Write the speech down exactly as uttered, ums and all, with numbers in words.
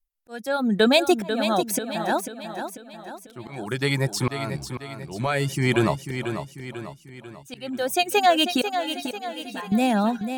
좀 로맨틱한 영화 없을까요? 조금 오래되긴 했지만 로마의 휴일은 없. 지금도 생생하게 기억이 많네요.